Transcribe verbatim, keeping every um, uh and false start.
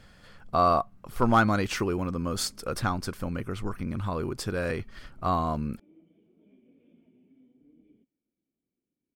uh, for my money, truly one of the most uh, talented filmmakers working in Hollywood today. Um,